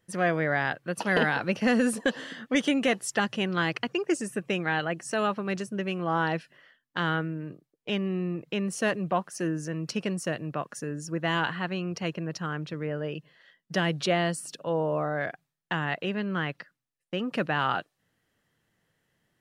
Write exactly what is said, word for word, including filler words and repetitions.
That's where we're at. That's where we're at because we can get stuck in like, I think this is the thing, right? Like so often we're just living life um, in in certain boxes and ticking certain boxes without having taken the time to really digest or uh, even like think about